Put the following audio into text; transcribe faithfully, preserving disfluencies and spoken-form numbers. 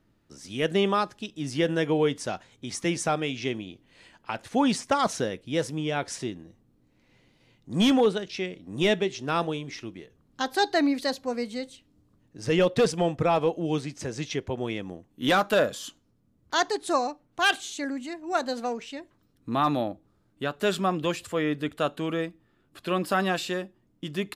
z jednej matki i z jednego ojca i z tej samej ziemi. A twój Stasek jest mi jak syn. Nie możecie nie być na moim ślubie. A co ty mi chcesz powiedzieć? Że ja też mam prawo ułożyć se życie po mojemu. Ja też. A ty co? Patrzcie ludzie, odezwał się. Mamo, ja też mam dość twojej dyktatury, wtrącania się i dyk